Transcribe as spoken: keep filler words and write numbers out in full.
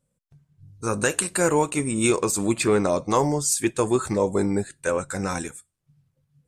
За декілька років її озвучили на одному з світових новинних телеканалів.